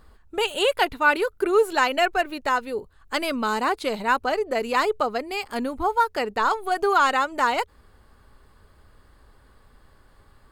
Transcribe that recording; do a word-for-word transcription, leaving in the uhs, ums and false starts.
મેં એક અઠવાડિયું ક્રૂઝ લાઇનર પર વિતાવ્યું અને મારા ચહેરા પર દરિયાઈ પવનને અનુભવવા કરતાં વધુ આરામદાયક